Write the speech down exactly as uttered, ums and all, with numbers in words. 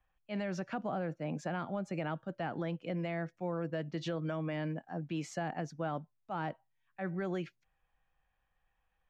And there's a couple other things. And I'll, once again, I'll put that link in there for the Digital Nomad uh, visa as well. But I really